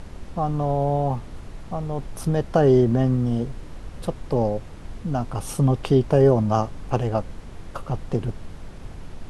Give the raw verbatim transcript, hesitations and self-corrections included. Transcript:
あのーあの、冷たい麺に、ちょっと、なんか酢の効いたようなタレがかかってる